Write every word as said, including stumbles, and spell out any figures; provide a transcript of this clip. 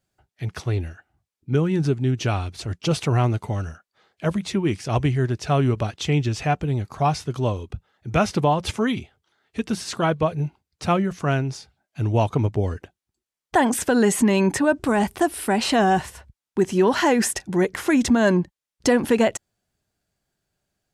and cleaner. Millions of new jobs are just around the corner. Every two weeks, I'll be here to tell you about changes happening across the globe. And best of all, it's free. Hit the subscribe button, tell your friends, and welcome aboard. Thanks for listening to A Breath of Fresh Earth with your host, Rick Friedman. Don't forget